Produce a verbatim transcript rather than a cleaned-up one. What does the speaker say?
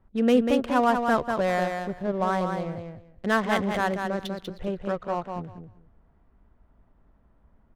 You may think how I felt Clara with her lying there, and I hadn't got as much as to pay for a coffin.